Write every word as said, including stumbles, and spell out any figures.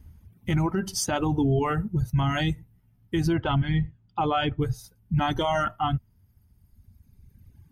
In order to settle the war with Mari, Isar-Damu allied with Nagar and